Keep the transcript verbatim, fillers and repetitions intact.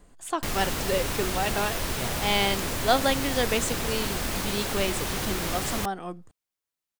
let's talk about it today, because why not? Yeah. And love languages are basically unique ways that you can love someone or